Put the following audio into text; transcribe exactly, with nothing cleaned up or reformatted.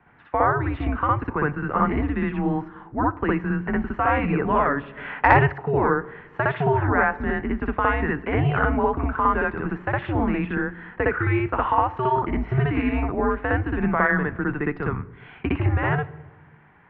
far-reaching consequences on individuals, workplaces, and society at large. At its core, sexual harassment is defined as any unwelcome conduct of the sexual nature that creates a hostile, intimidating, or offensive environment for the victim. It can manifest